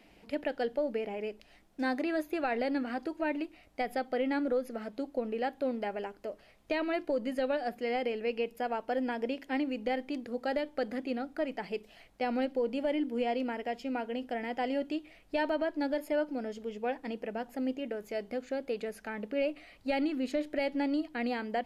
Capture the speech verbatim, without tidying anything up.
मोठे प्रकल्प उभे राहिलेत. नागरी वस्ती वाढल्यानं वाहतूक वाढली. त्याचा परिणाम रोज वाहतूक कोंडीला तोंड द्यावं लागतं. त्यामुळे पोदीजवळ असलेल्या रेल्वे गेटचा वापर नागरिक आणि विद्यार्थी धोकादायक पद्धतीनं करीत आहेत. त्यामुळे पोदीवरील भुयारी मार्गाची मागणी करण्यात आली होती. याबाबत नगरसेवक मनोज भुजबळ आणि प्रभाग समिती डचे अध्यक्ष तेजस कांडपिळे यांनी विशेष प्रयत्नांनी आणि आमदार